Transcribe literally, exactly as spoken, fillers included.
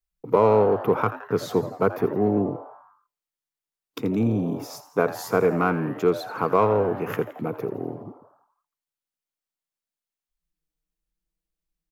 با تو حق صحبت او که نیست در سر من جز هوای خدمت او.